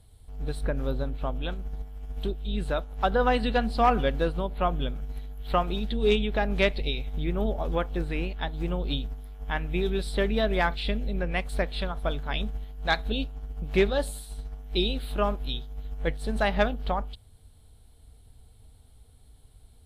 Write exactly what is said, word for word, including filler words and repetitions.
this conversion problem to ease up. Otherwise you can solve it, there's no problem. From E to A you can get A. You know what is A and you know E. And we will study a reaction in the next section of alkyne that will give us A from E. But since I haven't taught